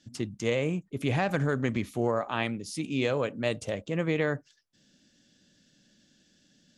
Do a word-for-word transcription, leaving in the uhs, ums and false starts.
today. If you haven't heard me before, I'm the C E O at MedTech Innovator.